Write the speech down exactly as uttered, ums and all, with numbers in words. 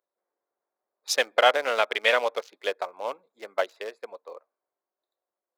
S'empraren en la primera motocicleta al món i en vaixells de motor.